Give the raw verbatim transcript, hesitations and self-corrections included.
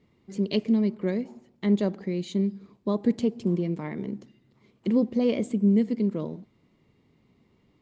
economic growth and job creation while protecting the environment. It will play a significant role